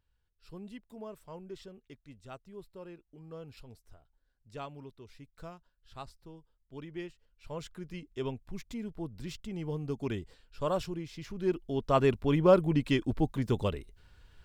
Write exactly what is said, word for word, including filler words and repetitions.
Sanjeev Kumar foundation একটি জাতীয় স্তরের উন্নয়ন সংস্থা, যা মূলত শিক্ষা, স্বাস্থ্য, পরিবেশ, সংস্কৃতি এবং পুষ্টির উপর দৃষ্টি নিবদ্ধ করে সরাসরি শিশুদের ও তাদের পরিবারগুলিকে উপকৃত করে।